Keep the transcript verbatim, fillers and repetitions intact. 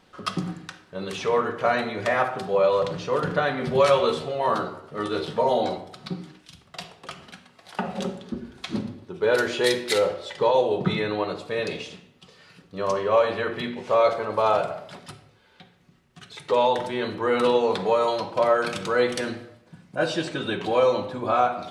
And the shorter time you have to boil it, the shorter time you boil this horn, or this bone, the better shape the skull will be in when it's finished. You know, you always hear people talking about skulls being brittle and boiling apart and breaking. That's just because they boil them too hot